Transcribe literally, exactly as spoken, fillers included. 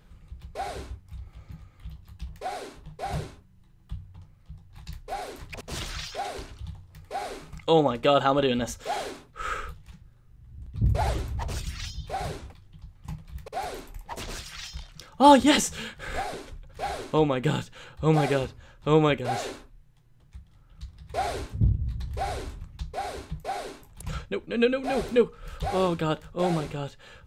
Oh my god, how am I doing this? Oh yes! Oh my god, oh my god, oh my god. No, no, no, no, no, no. Oh god, oh my god,